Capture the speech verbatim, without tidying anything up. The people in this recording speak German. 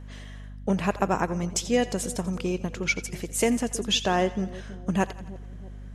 und hat aber argumentiert, dass es darum geht, Naturschutz effizienter zu gestalten und hat